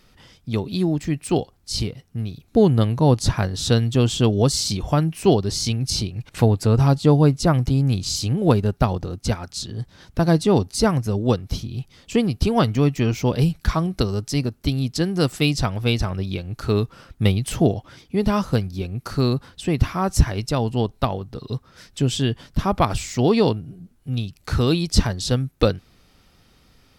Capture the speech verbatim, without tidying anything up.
有义务去做，且你不能够产生就是我喜欢做的心情，否则它就会降低你行为的道德价值，大概就有这样子的问题。所以你听完你就会觉得说，诶，康德的这个定义真的非常非常的严苛。没错，因为它很严苛，所以它才叫做道德，就是它把所有你可以产生本